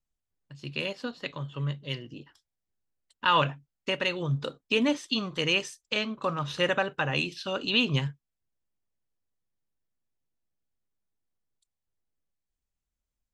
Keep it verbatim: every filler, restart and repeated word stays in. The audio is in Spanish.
Así que eso se consume el día. Ahora, te pregunto, ¿tienes interés en conocer Valparaíso y Viña?